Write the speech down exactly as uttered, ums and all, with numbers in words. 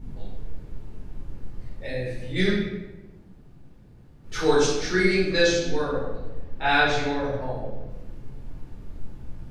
And if you, towards treating this world as your home,